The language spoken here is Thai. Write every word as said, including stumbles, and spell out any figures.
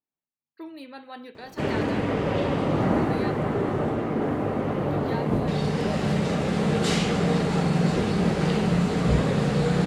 พรุ่งนี้มันวันหยุดราชการนะเรียก